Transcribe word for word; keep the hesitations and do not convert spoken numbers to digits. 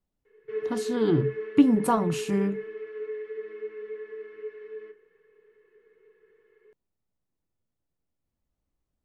他是殡葬师。